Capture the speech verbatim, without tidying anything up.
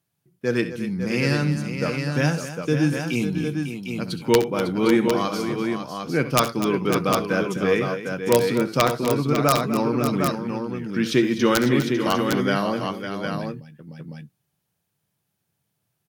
that it demands the best that is in you. That's a quote by William Osler. We're going to talk a little bit about that today. We're also going to talk a little bit about Norman Lear. Appreciate you joining me. Coffee with Alan.